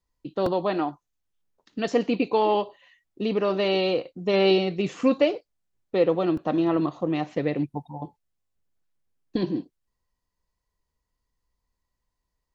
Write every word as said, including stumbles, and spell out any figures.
y todo, bueno, no es el típico libro de, de disfrute, pero bueno, también a lo mejor me hace ver un poco.